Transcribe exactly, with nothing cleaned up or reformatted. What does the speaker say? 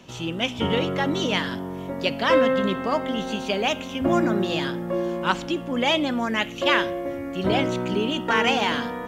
Είμαι στη ζωή καμία και κάνω την υπόκληση σε λέξη μόνο μία. Αυτοί που λένε μοναξιά, τη λένε σκληρή παρέα.